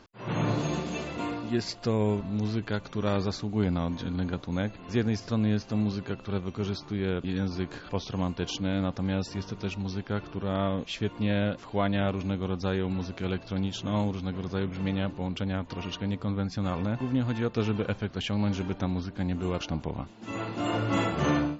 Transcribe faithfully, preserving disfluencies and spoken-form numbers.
Jest to muzyka, która zasługuje na oddzielny gatunek. Z jednej strony jest to muzyka, która wykorzystuje język postromantyczny, natomiast jest to też muzyka, która świetnie wchłania różnego rodzaju muzykę elektroniczną, różnego rodzaju brzmienia, połączenia troszeczkę niekonwencjonalne. Głównie chodzi o to, żeby efekt osiągnąć, żeby ta muzyka nie była sztampowa.